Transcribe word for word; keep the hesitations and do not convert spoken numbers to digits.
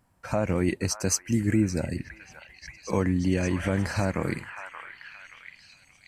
Haroj estas pli grizaj ol liaj vangharoj.